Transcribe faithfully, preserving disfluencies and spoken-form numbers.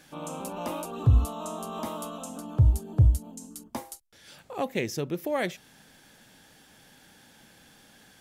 Okay, so before I...